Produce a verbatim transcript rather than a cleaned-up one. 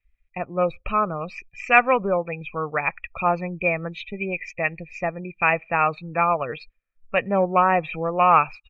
At Los Panos, several buildings were wrecked, causing damage to the extent of seventy-five thousand dollars, but no lives were lost.